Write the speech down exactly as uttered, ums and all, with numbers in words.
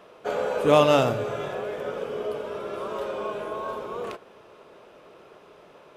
主要呢。